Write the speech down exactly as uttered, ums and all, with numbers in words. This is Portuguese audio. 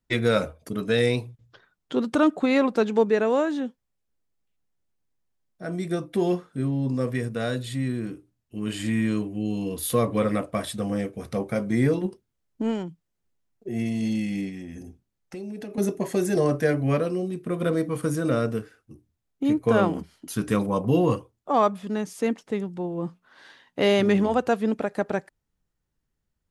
Amiga, tudo bem? Tudo tranquilo, tá de bobeira hoje? Amiga, eu tô. Eu, na verdade, hoje eu vou só agora na parte da manhã cortar o cabelo Hum. e tem muita coisa pra fazer não. Até agora eu não me programei pra fazer nada. Que Então, como? Você tem alguma boa? óbvio, né? Sempre tenho boa. É, meu irmão vai Hum. estar vindo pra cá pra cá.